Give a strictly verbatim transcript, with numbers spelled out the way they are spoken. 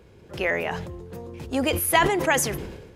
area. You get seven pressure